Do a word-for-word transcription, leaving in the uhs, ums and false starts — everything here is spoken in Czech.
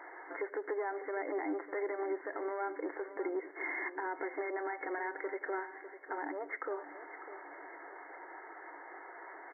Často to dělám třeba i na Instagramu, že se omlouvám v Insta Stories a pak mi jedna moje kamarádka řekla, ale Aničko,